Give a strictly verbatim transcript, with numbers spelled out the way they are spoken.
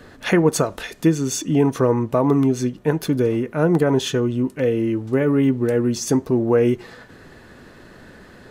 Hey, what's up? This is Ian from Baumann Music, and today I'm gonna show you a very very simple way